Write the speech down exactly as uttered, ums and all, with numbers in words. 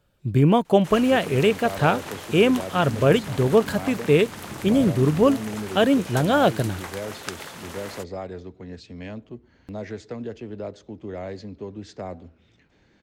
ᱵᱤᱢᱟᱹ ᱠᱳᱢᱯᱟᱱᱤᱭᱟᱜ ᱮᱲᱮ ᱠᱟᱛᱷᱟ ᱮᱢ ᱟᱨ ᱵᱟᱹᱲᱤᱡ ᱰᱚᱜᱚᱨ ᱠᱷᱟᱹᱛᱤᱨ ᱛᱮ ᱤᱧᱤᱧ ᱫᱩᱨᱵᱚᱞ ᱟᱨᱤᱧ ᱞᱟᱸᱜᱟ ᱟᱠᱟᱱᱟ ᱾ diversas áreas do conhecimento na gestão de atividades culturais em todo o estado.